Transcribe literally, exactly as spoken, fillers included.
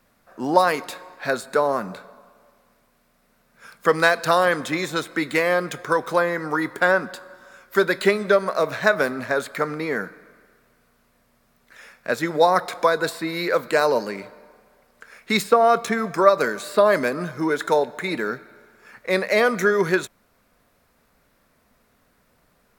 Light has dawned. From that time, Jesus began to proclaim, "Repent, for the kingdom of heaven has come near." As he walked by the Sea of Galilee, he saw two brothers, Simon, who is called Peter, and Andrew his